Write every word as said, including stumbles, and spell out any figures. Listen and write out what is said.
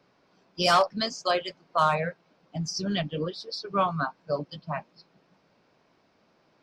The alchemist lighted the fire, and soon a delicious aroma filled the tent.